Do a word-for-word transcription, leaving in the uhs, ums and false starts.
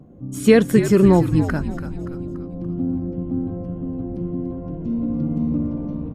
Сердце терновника.